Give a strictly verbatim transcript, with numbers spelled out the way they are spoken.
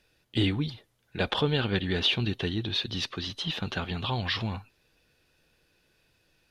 Et oui, la première évaluation détaillée de ce dispositif interviendra en juin.